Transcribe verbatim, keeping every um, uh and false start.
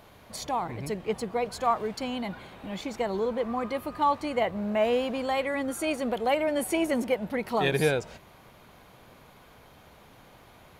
start. Mm-hmm. It's a it's a great start routine, and you know she's got a little bit more difficulty that maybe later in the season, but later in the season's getting pretty close. It is.